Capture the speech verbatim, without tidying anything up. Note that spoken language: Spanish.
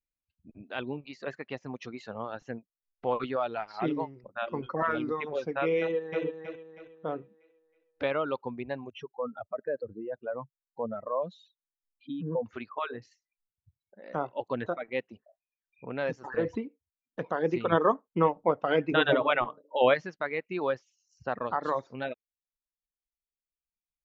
algún guiso, es que aquí hacen mucho guiso, ¿no? Hacen pollo a la algo, Sí, o sea, con con algún caldo, no tipo de sé salsa, qué. Claro. pero lo combinan mucho con, aparte de tortilla, claro, con arroz y Mm. con frijoles, eh, Ah, o con está. espagueti, una de esas tres. ¿Espagueti? ¿Espagueti con Sí. arroz? No, o espagueti No, con no, no, carne. bueno, o es espagueti o es arroz, Arroz. una